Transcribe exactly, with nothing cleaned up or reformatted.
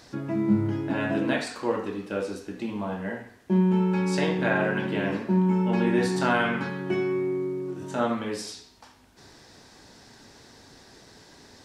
And the next chord that he does is the D minor. Same pattern again, only this time the thumb is